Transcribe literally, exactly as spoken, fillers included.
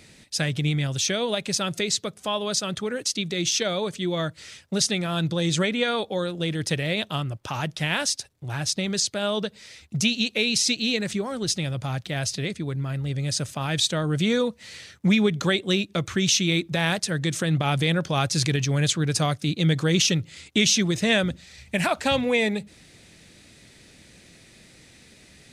So you can email the show, like us on Facebook, follow us on Twitter at Steve Deace Show. If you are listening on Blaze Radio or later today on the podcast, last name is spelled D E A C E. And if you are listening on the podcast today, if you wouldn't mind leaving us a five-star review, we would greatly appreciate that. Our good friend Bob Vander Plaats is going to join us. We're going to talk the immigration issue with him. And how come when